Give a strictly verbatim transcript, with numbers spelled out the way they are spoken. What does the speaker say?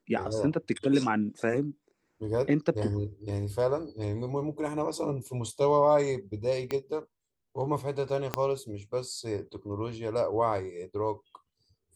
يعني اصل انت بتتكلم عن، فاهم؟ بجد انت بت... يعني يعني فعلا يعني مم- ممكن احنا مثلا في مستوى وعي بدائي جدا، وهما في حتة تانية خالص، مش بس تكنولوجيا، لا، وعي، إدراك.